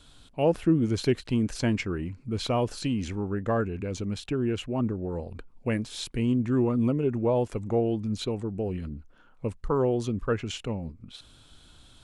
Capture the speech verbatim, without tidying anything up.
All through the sixteenth century, the South Seas were regarded as a mysterious wonder world, whence Spain drew unlimited wealth of gold and silver bullion, of pearls and precious stones.